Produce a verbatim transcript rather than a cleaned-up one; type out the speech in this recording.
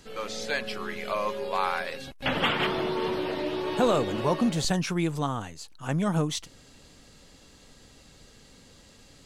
The Century of Lies. Hello, and welcome to Century of Lies. I'm your host,